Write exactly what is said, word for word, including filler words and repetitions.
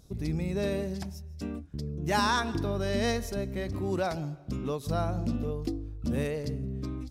Tu timidez, llanto de ese que curan los santos de